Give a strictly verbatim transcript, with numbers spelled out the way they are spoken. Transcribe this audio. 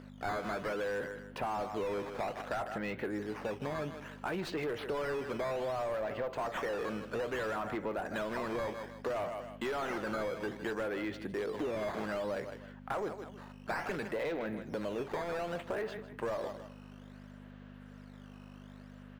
I have my brother Todd, who always talks crap to me because he's just like, man, I used to hear stories and blah blah blah, or like he'll talk shit and he'll be around people that know me and like, bro, you don't even know what this, your brother used to do. Yeah. You know, like I would back in the day when the Maloof family were on this place, bro.